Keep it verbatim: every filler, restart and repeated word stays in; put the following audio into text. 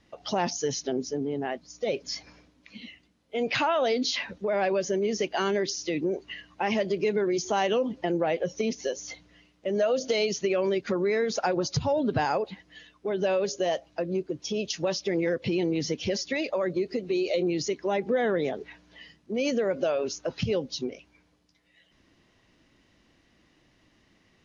class systems in the United States. In college, where I was a music honors student, I had to give a recital and write a thesis. In those days, the only careers I was told about were those that uh, you could teach Western European music history or you could be a music librarian. Neither of those appealed to me.